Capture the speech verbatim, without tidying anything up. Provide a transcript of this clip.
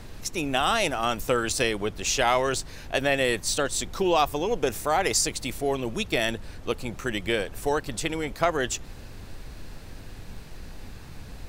sixty-nine on Thursday with the showers, and then it starts to cool off a little bit Friday, sixty-four on the weekend, looking pretty good. For continuing coverage,